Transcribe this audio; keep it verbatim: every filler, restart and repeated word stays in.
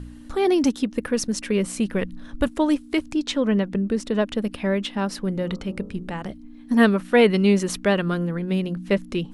planning to keep the Christmas tree a secret, but fully fifty children have been boosted up to the carriage house window to take a peep at it, and I'm afraid the news is spread among the remaining fifty.